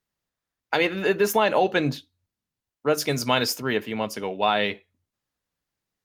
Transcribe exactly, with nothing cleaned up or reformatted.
I mean, th- this line opened Redskins minus three a few months ago. Why?